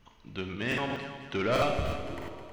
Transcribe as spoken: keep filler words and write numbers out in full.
de merde, de là.